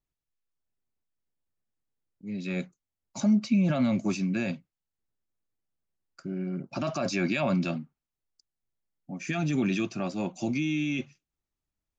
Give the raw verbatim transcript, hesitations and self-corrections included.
이게 이제 컨팅이라는 곳인데 그 바닷가 지역이야 완전. 어, 휴양지고 리조트라서 거기